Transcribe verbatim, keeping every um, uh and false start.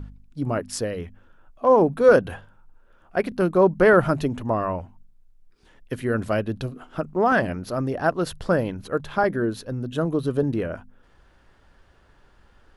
You might say, "Oh, good. I get to go bear hunting tomorrow." If you're invited to hunt lions on the Atlas Plains or tigers in the jungles of India.